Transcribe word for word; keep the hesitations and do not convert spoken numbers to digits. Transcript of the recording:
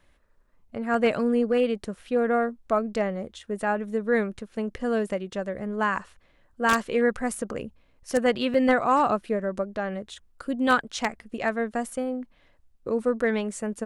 and how they only waited till Fyodor Bogdanich was out of the room to fling pillows at each other and laugh, laugh irrepressibly, so that even their awe of Fyodor Bogdanich could not check the effervescing, overbrimming sense